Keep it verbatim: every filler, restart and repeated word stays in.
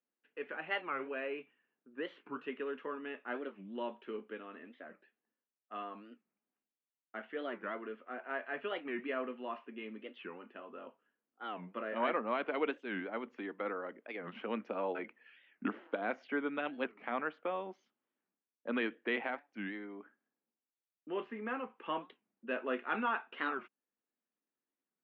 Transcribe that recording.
if I had my way, this particular tournament, I would have loved to have been on Insect. Um, I feel like I would have. I, I, I feel like maybe I would have lost the game against Show and Tell though. Um, but I. Oh, I, I don't know. I, I would say I would say you're better again. Show and Tell, like you're faster than them with counter spells, and they they have to do. Well, it's the amount of pump that like I'm not counter.